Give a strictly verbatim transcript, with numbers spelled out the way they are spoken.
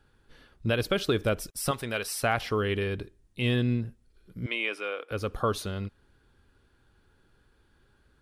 That especially if that's something that is saturated in me as a as a person,